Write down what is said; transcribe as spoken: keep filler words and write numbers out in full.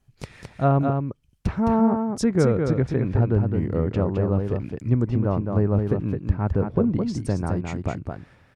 嗯，他这个这个 Finn 他的女儿叫 Layla Finn， 你有没有听到 Layla Finn 他的婚礼是在哪里举办？